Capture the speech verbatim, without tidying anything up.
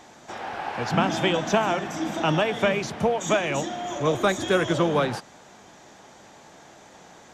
It's Mansfield Town, and they face Port Vale. Well, thanks, Derek, as always.